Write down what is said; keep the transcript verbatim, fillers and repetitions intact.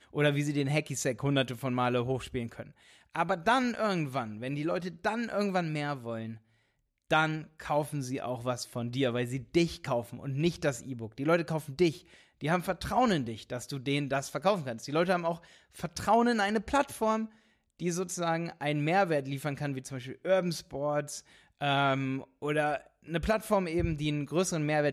Oder wie sie den Hacky-Sack hunderte von Male hochspielen können. Aber dann irgendwann, wenn die Leute dann irgendwann mehr wollen, dann kaufen sie auch was von dir, weil sie dich kaufen und nicht das E-Book. Die Leute kaufen dich. Die haben Vertrauen in dich, dass du denen das verkaufen kannst. Die Leute haben auch Vertrauen in eine Plattform, die sozusagen einen Mehrwert liefern kann, wie zum Beispiel Urban Sports ähm, oder eine Plattform eben, die einen größeren Mehrwert